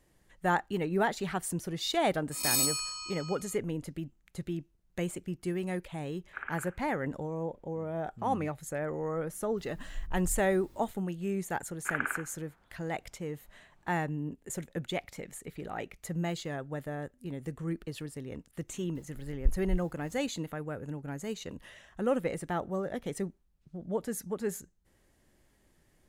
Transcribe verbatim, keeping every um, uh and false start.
that, you know, you actually have some sort of shared understanding of, you know, what does it mean to be to be basically doing okay as a parent or or a mm. army officer or a soldier. And so often we use that sort of sense of sort of collective um, sort of objectives, if you like, to measure whether, you know, the group is resilient, the team is resilient. So in an organisation, if I work with an organisation, a lot of it is about, well, okay, so what does what does